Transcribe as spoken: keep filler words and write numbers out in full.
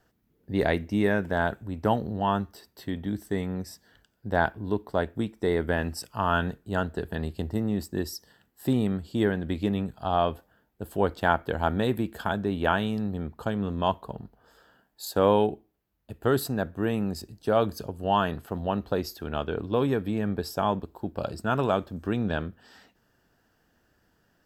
the idea that we don't want to do things that look like weekday events on Yontif. And he continues this theme here in the beginning of the fourth chapter. Hamevi kade yayin mimkoim l'makom. So a person that brings jugs of wine from one place to another, lo yaviem besal bekupa, is not allowed to bring them